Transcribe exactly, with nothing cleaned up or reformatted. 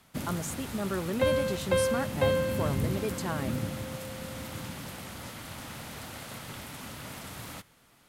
on the Sleep Number limited edition smart bed for a limited time.